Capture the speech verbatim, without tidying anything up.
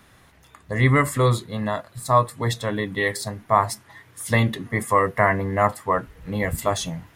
The river flows in a southwesterly direction past Flint before turning northward near Flushing.